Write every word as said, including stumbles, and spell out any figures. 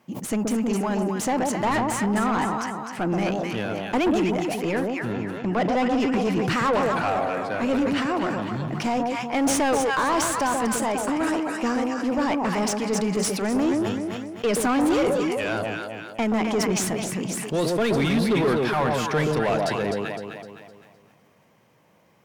Second Timothy one seven, that's not from me. Yeah. I didn't give you that fear. Mm-hmm. And what did I give you? I gave you power. power exactly. I gave you power. Okay? And so I stop and say, all right, God, you're right. I've asked you to do this through me. It's on you. Yeah. And that gives me such peace. Well, it's funny, we use the word power and strength a lot today.